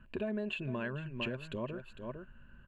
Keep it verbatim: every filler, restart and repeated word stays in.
Did I mention Myra, Jeff's daughter?